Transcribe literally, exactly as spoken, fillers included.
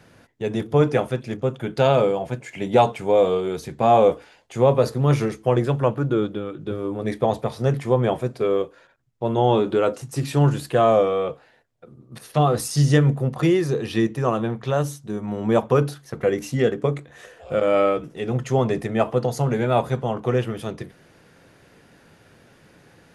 Il y a des potes et en fait les potes que tu as, en fait tu te les gardes, tu vois, euh, c'est pas, euh, tu vois, parce que moi je, je prends l'exemple un peu de, de, de mon expérience personnelle, tu vois, mais en fait euh, pendant euh, de la petite section jusqu'à euh, fin sixième comprise, j'ai été dans la même classe de mon meilleur pote qui s'appelait Alexis à l'époque. Euh, et donc tu vois, on a été meilleurs potes ensemble et même après pendant le collège, je me suis